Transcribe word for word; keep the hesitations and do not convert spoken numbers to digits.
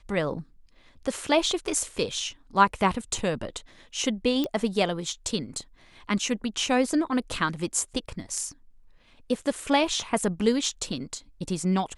Brill. The flesh of this fish, like that of turbot, should be of a yellowish tint, and should be chosen on account of its thickness. If the flesh has a bluish tint, it is not